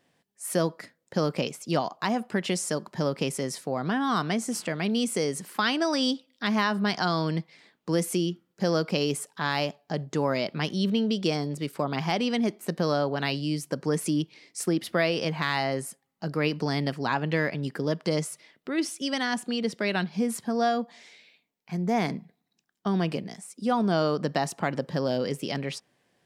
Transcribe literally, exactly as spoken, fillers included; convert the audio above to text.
silk pillowcase. Y'all, I have purchased silk pillowcases for my mom, my sister, my nieces. Finally, I have my own Blissy pillowcase. I adore it. My evening begins before my head even hits the pillow when I use the Blissy sleep spray. It has a great blend of lavender and eucalyptus. Bruce even asked me to spray it on his pillow. And then, oh my goodness, y'all know the best part of the pillow is the underside.